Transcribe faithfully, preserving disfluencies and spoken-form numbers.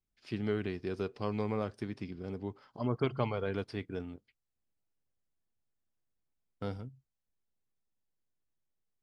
Filmi öyleydi ya da Paranormal Activity gibi. Hani bu amatör kamerayla çekilen. Hı hı.